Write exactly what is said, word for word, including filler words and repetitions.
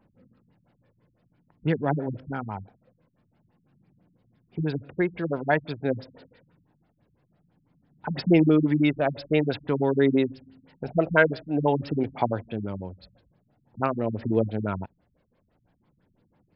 Get right with God. He was a preacher of righteousness. I've seen movies, I've seen the stories, and sometimes no one seems harsh in those. I don't know if he was or not.